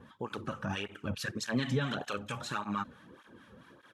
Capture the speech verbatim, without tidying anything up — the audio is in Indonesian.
untuk terkait website. Misalnya dia nggak cocok sama